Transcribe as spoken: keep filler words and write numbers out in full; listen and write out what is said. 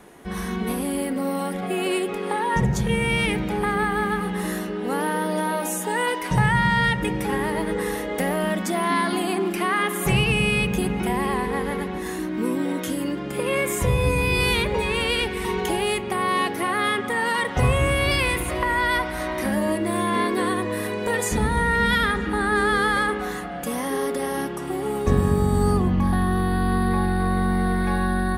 Memori tercipta walau seketika terjalin kasih kita. Mungkin di sini kita akan terpisah, kenangan bersama tiada ku lupa.